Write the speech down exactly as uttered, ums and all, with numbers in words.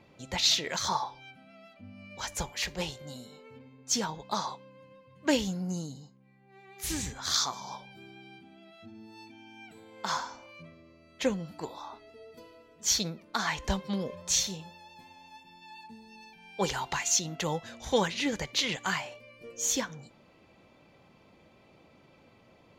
你的时候，我总是为你骄傲，为你自豪。啊，中国，亲爱的母亲，我要把心中火热的挚爱向你